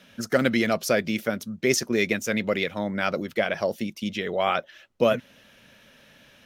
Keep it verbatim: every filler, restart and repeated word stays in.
is going to be an upside defense basically against anybody at home now that we've got a healthy T J Watt. But